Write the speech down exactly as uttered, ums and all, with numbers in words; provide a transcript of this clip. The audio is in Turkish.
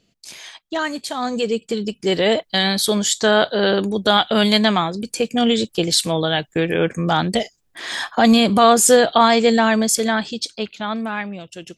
Yani çağın gerektirdikleri e, sonuçta e, bu da önlenemez bir teknolojik gelişme olarak görüyorum ben de. Hani bazı aileler mesela hiç ekran vermiyor